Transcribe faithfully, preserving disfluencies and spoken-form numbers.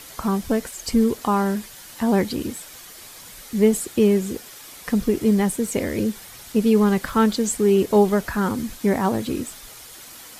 conflicts to our allergies. This is completely necessary if you want to consciously overcome your allergies.